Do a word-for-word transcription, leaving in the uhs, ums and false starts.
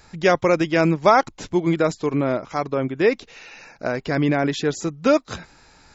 Gapiradigan vaqt. Bugungi dasturni har doimgidek Kamina Alisher Siddiq